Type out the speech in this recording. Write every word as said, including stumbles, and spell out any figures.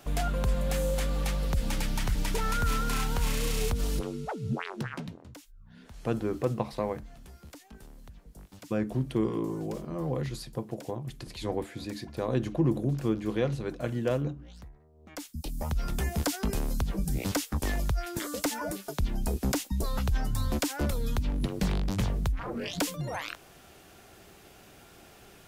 Pas de, pas de Barça, ouais. Bah écoute, euh, ouais, ouais, je sais pas pourquoi. Peut-être qu'ils ont refusé, et cetera. Et du coup, le groupe du Real, ça va être Al Hilal.